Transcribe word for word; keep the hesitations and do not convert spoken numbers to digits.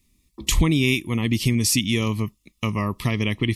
twenty-eight when I became the C E O of a, of our private equity